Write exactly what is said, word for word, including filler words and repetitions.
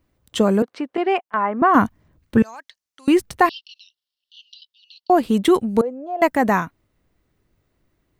ᱪᱚᱞᱚᱛ ᱪᱤᱛᱟᱹᱨ ᱨᱮ ᱟᱭᱢᱟ ᱯᱞᱚᱴ ᱴᱩᱭᱤᱥᱴ ᱛᱟᱦᱮᱸ ᱠᱟᱱᱟ ! ᱤᱧ ᱫᱚ ᱚᱱᱟ ᱠᱚ ᱦᱤᱡᱩᱜ ᱵᱟᱹᱧ ᱧᱮᱞ ᱟᱠᱟᱫᱟ ᱾